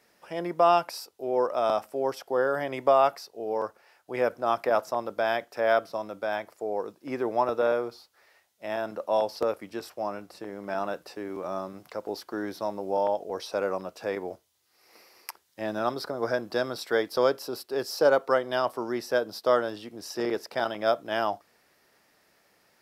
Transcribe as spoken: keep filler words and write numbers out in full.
handy box or a four square handy box, or we have knockouts on the back, tabs on the back for either one of those. And also if you just wanted to mount it to um, a couple of screws on the wall or set it on the table. And then I'm just going to go ahead and demonstrate. So it's just, it's set up right now for reset and start, and as you can see, it's counting up now.